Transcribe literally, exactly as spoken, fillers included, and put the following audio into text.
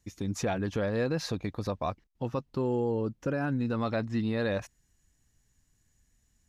esistenziale, cioè adesso che cosa faccio? Ho fatto tre anni da magazziniere